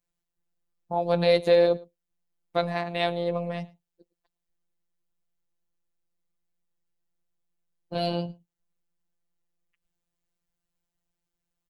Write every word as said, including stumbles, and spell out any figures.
มองกันเลยเจอปัญหาแนวนี้บ้างไหมอืม